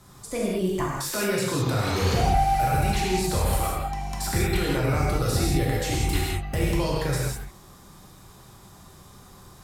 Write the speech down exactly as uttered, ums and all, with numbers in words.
Sostenibilità. Stai ascoltando Radici in Stoffa, scritto e narrato da Silvia Cacetti. È il podcast